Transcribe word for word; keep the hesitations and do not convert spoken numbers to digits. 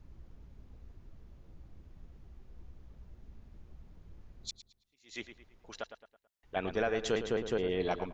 Sí, sí, sí, justo. La Nutella, de hecho, hecho, hecho, eh, la compré